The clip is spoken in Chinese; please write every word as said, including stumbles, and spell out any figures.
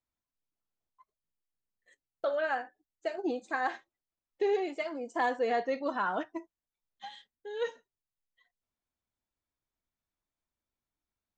懂了，橡皮擦，对，橡皮擦，所以它最不好。